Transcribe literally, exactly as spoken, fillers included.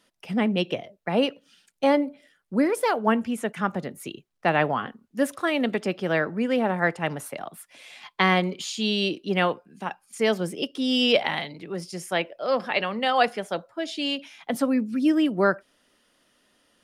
Can I make it, right? And where's that one piece of competency that I want? This client in particular really had a hard time with sales. And she, you know, thought sales was icky and it was just like, oh, I don't know. I feel so pushy. And so we really worked